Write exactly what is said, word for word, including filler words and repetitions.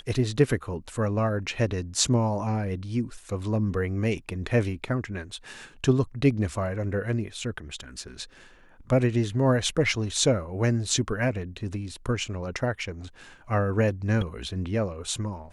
It is difficult for a large-headed, small-eyed youth of lumbering make and heavy countenance to look dignified under any circumstances, but it is more especially so when superadded to these personal attractions are a red nose and yellow small